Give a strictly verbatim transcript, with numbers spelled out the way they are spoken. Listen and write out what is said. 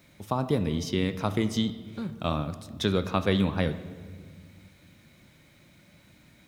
发电的一些咖啡机，嗯，呃，制作咖啡用，还有